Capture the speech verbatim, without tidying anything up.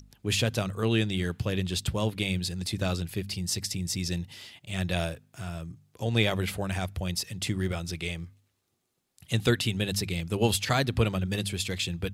was shut down early in the year, played in just twelve games in the two thousand fifteen sixteen season, and uh, um, only averaged four and a half points and two rebounds a game in thirteen minutes a game. The Wolves tried to put him on a minutes restriction, but